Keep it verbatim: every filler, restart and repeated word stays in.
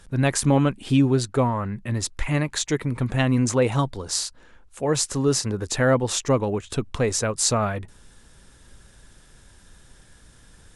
The next moment he was gone, and his panic-stricken companions lay helpless, forced to listen to the terrible struggle which took place outside.